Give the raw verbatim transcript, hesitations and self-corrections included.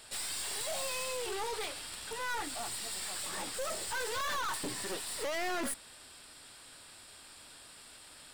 Hey, hold it. Come on. Oh, oh, no.